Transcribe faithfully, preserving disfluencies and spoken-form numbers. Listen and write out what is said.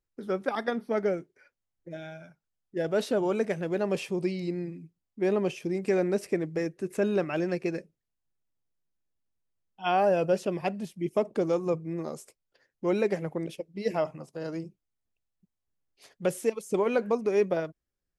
مش بقى في حاجة انفجرت. يا يا باشا، بقول لك احنا بقينا مشهورين. بقينا مشهورين كده، الناس كانت بقت تتسلم علينا كده. اه يا باشا، محدش بيفكر يلا بينا اصلا. بقول لك احنا كنا شبيحة واحنا صغيرين. بس بس بقول لك برضه ايه بقى.